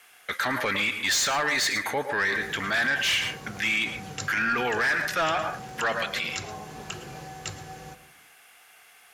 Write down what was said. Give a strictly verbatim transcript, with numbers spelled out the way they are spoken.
a company, Isaris Incorporated, to manage the Glorantha property.